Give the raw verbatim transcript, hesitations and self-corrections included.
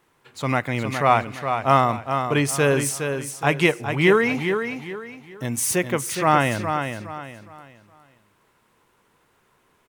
So I'm not going to even, so try. even try. Um, um, but he says, but he says I get I weary, get weary and sick, and of, sick trying. of trying.